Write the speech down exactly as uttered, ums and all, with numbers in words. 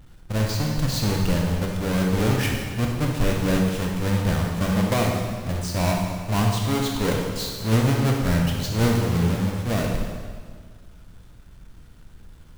and I seemed to see again the floor of the ocean, with the pale red filtering down from above, and saw monstrous growths waving their branches lazily in the flood.